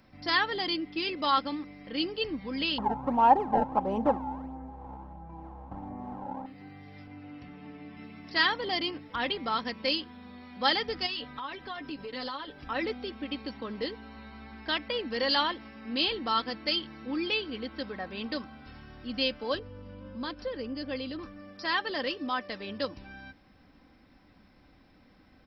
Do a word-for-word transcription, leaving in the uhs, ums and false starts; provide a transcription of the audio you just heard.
டிராவலரின் கீழ்பாகம் ரிங்கின் உள்ளே இருக்குமாறு வைக்க வேண்டும். டிராவலரின் அடிபாகத்தை வலது கை ஆள்காட்டி விரலால் அழுத்தி பிடித்துக் கொண்டு கட்டை விரலால் மேல் பாகத்தை உள்ளே இழுத்துவிட வேண்டும். இதேபோல் மற்ற ரிங்குகளிலும் டிராவலரை மாட்ட வேண்டும்.